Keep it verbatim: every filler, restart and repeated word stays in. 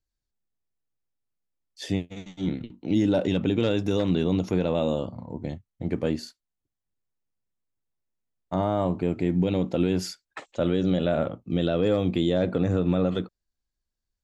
Sí. ¿Y la, y la película es de dónde? ¿Dónde fue grabada? ¿O qué? ¿En qué país? Ah, ok, ok. Bueno, tal vez, tal vez me la, me la veo, aunque ya con esas malas